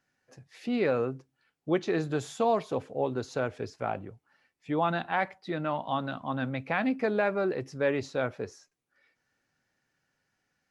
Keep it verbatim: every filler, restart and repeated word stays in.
field, which is the source of all the surface value. If you want to act, you know, on a, on a mechanical level, it's very surface.